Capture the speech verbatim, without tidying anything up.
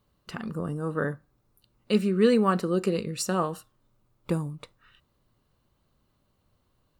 Time going over. If you really want to look at it yourself, don't.